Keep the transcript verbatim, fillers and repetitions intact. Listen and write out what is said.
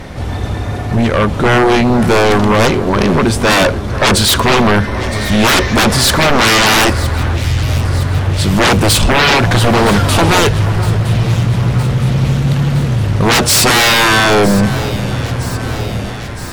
We are going the right way. What is that? That's a screamer. Yep, that's a screamer, right? So avoid this horde because we don't want to kill it. Let's, um...